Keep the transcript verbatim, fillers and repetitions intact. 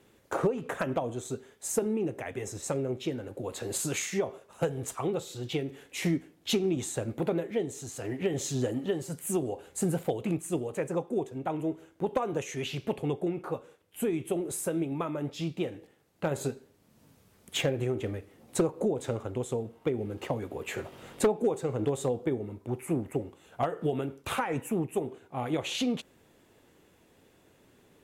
可以看到，就是生命的改变是相当艰难的过程，是需要很长的时间去经历神，不断的认识神、认识人、认识自我，甚至否定自我。在这个过程当中，不断的学习不同的功课，最终生命慢慢积淀。但是，亲爱的弟兄姐妹，这个过程很多时候被我们跳跃过去了，这个过程很多时候被我们不注重，而我们太注重啊、呃，要心。